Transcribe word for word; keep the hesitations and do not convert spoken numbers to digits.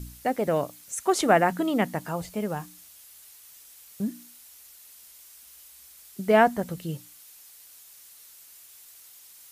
だけど、少しは楽になった顔してるわ。ん？出会ったとき、